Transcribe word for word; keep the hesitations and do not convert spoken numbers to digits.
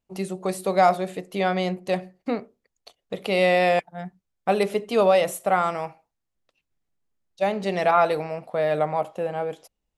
su questo caso effettivamente, perché all'effettivo poi è strano, già in generale comunque la morte di una persona.